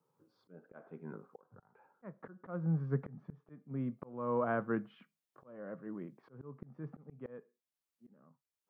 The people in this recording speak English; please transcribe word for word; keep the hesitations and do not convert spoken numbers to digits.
Smith got taken in the fourth round. Yeah, Kirk Cousins is a consistently below average player every week, so he'll consistently get, you know,